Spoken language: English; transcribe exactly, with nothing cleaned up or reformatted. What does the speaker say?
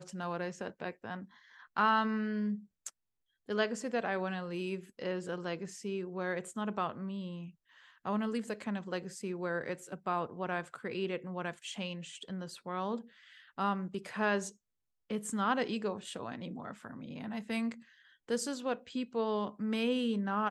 to know what I said back then. Um, the legacy that I want to leave is a legacy where it's not about me. I want to leave the kind of legacy where it's about what I've created and what I've changed in this world, um, because it's not an ego show anymore for me. And I think this is what people may not